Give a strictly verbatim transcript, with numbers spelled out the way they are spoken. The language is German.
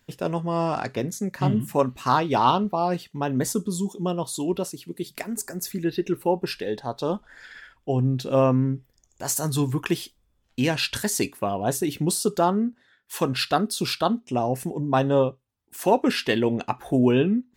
ich da nochmal ergänzen kann. Mhm. Vor ein paar Jahren war ich mein Messebesuch immer noch so, dass ich wirklich ganz, ganz viele Titel vorbestellt hatte. Und ähm, das dann so wirklich eher stressig war, weißt du? Ich musste dann von Stand zu Stand laufen und meine Vorbestellungen abholen,